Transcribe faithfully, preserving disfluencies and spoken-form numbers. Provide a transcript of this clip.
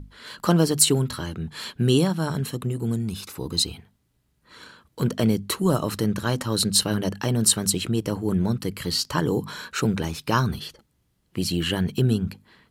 Konversation treiben, mehr war an Vergnügungen nicht vorgesehen. Und eine Tour auf den dreitausendzweihunderteinundzwanzig Meter hohen Monte Cristallo schon gleich gar nicht, wie sie Jeanne Immink,